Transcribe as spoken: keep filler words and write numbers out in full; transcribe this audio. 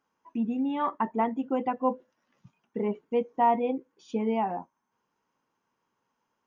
Pirinio Atlantikoetako prefetaren xedea da.